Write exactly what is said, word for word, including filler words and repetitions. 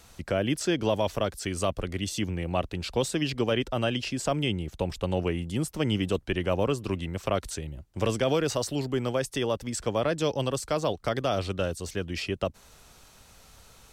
И коалиции глава фракции «За прогрессивные» Мартин Шкосович говорит о наличии сомнений в том, что новое единство не ведет переговоры с другими фракциями. В разговоре со службой новостей Латвийского радио он рассказал, когда ожидается следующий этап